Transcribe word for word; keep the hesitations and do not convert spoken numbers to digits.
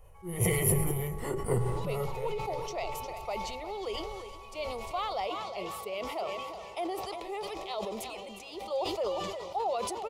Featuring forty-four tracks mixed by General Lee, Daniel Farley, and Sam Hill, and is the perfect album to get the D floor filled or to put